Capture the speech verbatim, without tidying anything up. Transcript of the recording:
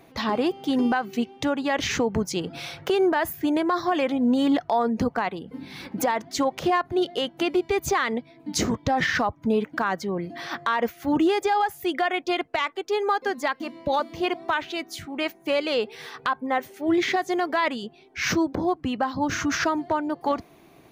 ধারে কিংবা ভিক্টোরিয়ার সবুজে কিংবা সিনেমা হলের নীল অন্ধকারে, যার চোখে আপনি এঁকে দিতে চান ঝুটা স্বপ্নের কাজল, আর ফুরিয়ে যাওয়া সিগারেটের প্যাকেটের মতো যাকে পথের পাশে ছুঁড়ে ফেলে আপনার ফুল সাজানো গাড়ি শুভ বিবাহ সুসম্পন্ন করতে